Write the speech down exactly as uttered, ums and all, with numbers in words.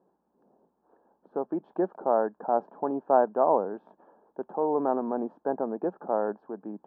So if each gift card cost twenty-five dollars, the total amount of money spent on the gift cards would be